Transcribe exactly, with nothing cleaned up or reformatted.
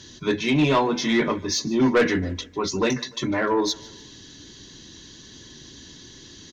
The genealogy of this new regiment was linked to Merrill's